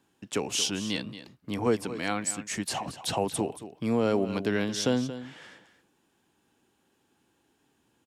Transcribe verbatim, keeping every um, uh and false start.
九十年，你会怎么样子去操操作？因为我们的人生